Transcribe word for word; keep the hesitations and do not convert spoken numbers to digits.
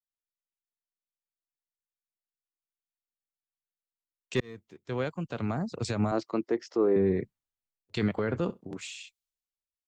Que te, te voy a contar más, o sea, más contexto de que me acuerdo. Ush.